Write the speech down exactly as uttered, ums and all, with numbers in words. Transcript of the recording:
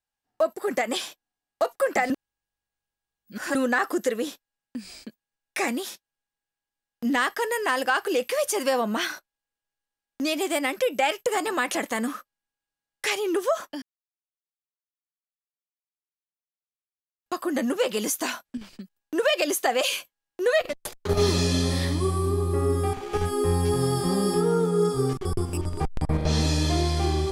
ఒప్పుకుంటానే ఒప్పుకుంటాను నువ్వు నా కూతురువి కానీ నాకన్నా నాలుగు ఆకులు ఎక్కువే చదివావమ్మా నేనేదేనంటే డైరెక్ట్ గానే మాట్లాడతాను కానీ నువ్వు తప్పకుండా నువ్వే గెలుస్తావు నువ్వే గెలుస్తావే నువ్వే